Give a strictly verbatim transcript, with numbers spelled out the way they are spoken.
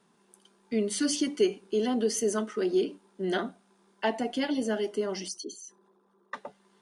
Une société et l'un de ses employés, Nain, attaquèrent les arrêtés en justice.